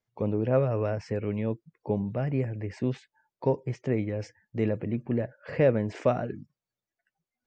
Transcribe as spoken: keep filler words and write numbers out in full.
Cuando grababa, se reunió con varias de sus co-estrellas de la película Heaven's Fall.